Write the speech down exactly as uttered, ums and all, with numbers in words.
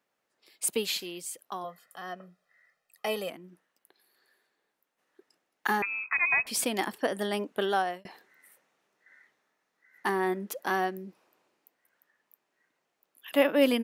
species of um, alien. Um, if you've seen it, I've put the link below. And um, I don't really know